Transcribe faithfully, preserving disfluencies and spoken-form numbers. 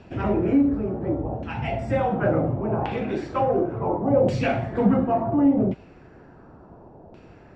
I don't need clean paper. I excel better when I hit the stove. A real chef can whip up three.